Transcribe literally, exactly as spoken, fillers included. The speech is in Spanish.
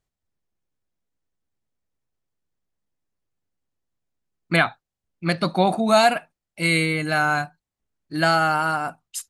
Mira, me tocó jugar eh, la, la